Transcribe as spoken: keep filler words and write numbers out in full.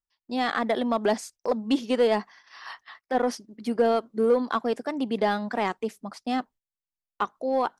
ada lima belas lebih gitu ya. Terus juga belum aku itu kan di bidang kreatif, maksudnya aku